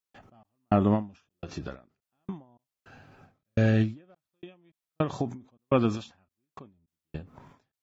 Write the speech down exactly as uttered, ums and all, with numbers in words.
مردم مشکلاتی دارن. اما یه وقتایی هم یه کار خوب میکنه باید ازش تقدیر کنیم دیگه.